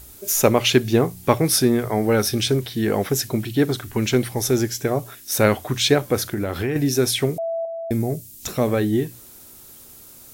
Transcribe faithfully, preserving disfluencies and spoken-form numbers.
ça marchait bien. Par contre, c'est en, voilà, c'est une chaîne qui, en fait, c'est compliqué parce que pour une chaîne française, et cetera, ça leur coûte cher parce que la réalisation est vraiment travaillée.